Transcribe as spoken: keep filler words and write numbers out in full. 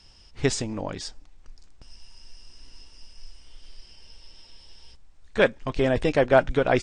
hissing noise. Good. Okay, and I think I've got good